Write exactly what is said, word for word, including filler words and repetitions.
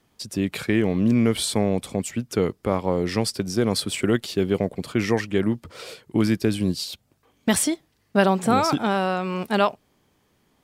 C'était créé en mille neuf cent trente-huit par Jean Stetzel, un sociologue qui avait rencontré George Gallup aux États-Unis. Merci Valentin. Merci. Euh, alors,